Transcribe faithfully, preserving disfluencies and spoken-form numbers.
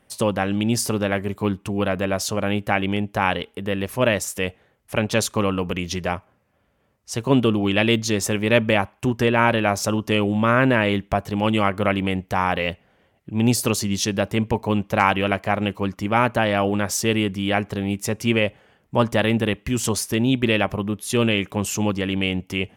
dal Ministro dell'Agricoltura, della Sovranità Alimentare e delle Foreste, Francesco Lollobrigida. Secondo lui, la legge servirebbe a tutelare la salute umana e il patrimonio agroalimentare. Il ministro si dice da tempo contrario alla carne coltivata e a una serie di altre iniziative volte a rendere più sostenibile la produzione e il consumo di alimenti,